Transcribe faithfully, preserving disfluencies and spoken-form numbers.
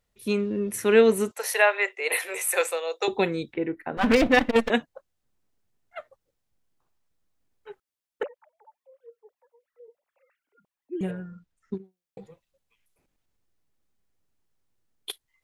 近、それをずっと調べているんですよ。その、どこに行けるかな、みたいな。いや、そう